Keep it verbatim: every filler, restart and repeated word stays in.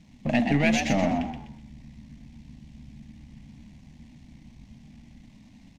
We're at the restaurant.